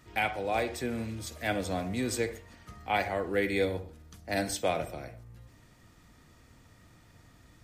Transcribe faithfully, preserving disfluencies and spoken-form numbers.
Apple iTunes, Amazon Music, iHeartRadio, and Spotify.